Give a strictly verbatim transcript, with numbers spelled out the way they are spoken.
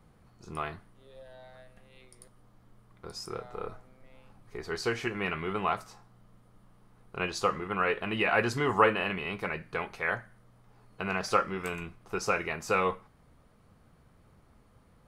It's annoying. Just so that the... Okay, so I start shooting me and I'm moving left. Then I just start moving right. And yeah, I just move right into enemy ink and I don't care. And then I start moving to the side again. So